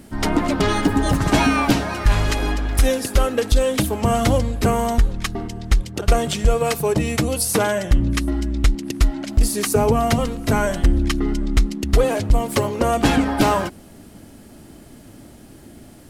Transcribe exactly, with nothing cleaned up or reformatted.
Things done the change for my hometown. I thank you over for the good sign. This is our own time. Where I come from now, big town.